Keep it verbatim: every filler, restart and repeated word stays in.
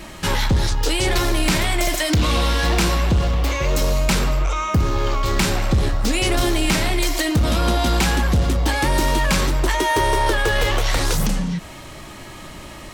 We don't need anything more. We don't need anything more. Oh, oh.